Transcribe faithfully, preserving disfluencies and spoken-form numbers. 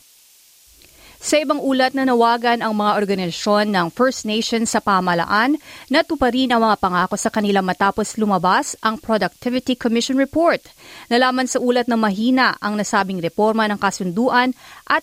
Sa ibang ulat, nanawagan ang mga organisasyon ng First Nations sa pamahalaan na tuparin ang mga pangako sa kanila matapos lumabas ang Productivity Commission Report. Nalaman sa ulat na mahina ang nasabing reforma ng kasunduan at